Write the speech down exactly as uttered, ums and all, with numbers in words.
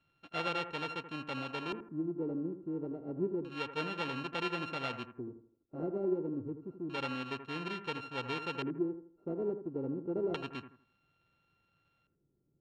ಅವರ ಕೆಲಸಕ್ಕಿಂತ ಮೊದಲು ಇವುಗಳನ್ನು ಕೇವಲ ಅಭಿವೃದ್ಧಿಯ ಕೊನೆಗಳೆಂದು ಪರಿಗಣಿಸಲಾಗಿತ್ತು. ಆದಾಯವನ್ನು ಹೆಚ್ಚಿಸುವುದರ ಮೇಲೆ ಕೇಂದ್ರೀಕರಿಸುವ ದೇಶಗಳಿಗೆ ಸವಲತ್ತುಗಳನ್ನು ಕೊಡಲಾಗುತ್ತಿತ್ತು.